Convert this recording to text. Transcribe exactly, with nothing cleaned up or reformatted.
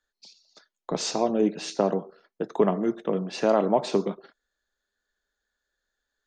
Kas saan õigesti aru, et kuna müük toimus järelmaksuga,